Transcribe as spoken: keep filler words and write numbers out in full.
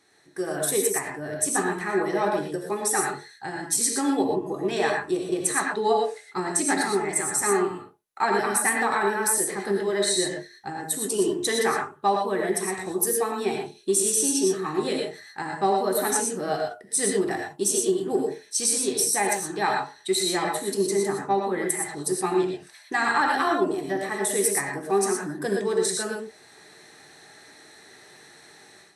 个税制改革，基本上它围绕的一个方向，呃，其实跟我们国内啊也也差不多啊、呃。基本上来讲，像二零二三到二零二四，它更多的是呃促进增长，包括人才投资方面一些新型行业，呃，包括创新和制度的一些引入，其实也是在强调就是要促进增长，包括人才投资方面。那二零二五年的它的税制改革方向可能更多的是跟